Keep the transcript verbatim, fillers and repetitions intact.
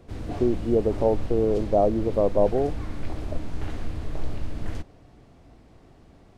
via the culture and values of our bubble.